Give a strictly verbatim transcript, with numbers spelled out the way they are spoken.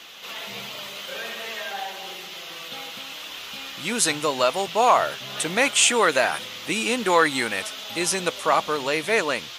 Using the level bar to make sure that the indoor unit is in the proper lay veiling.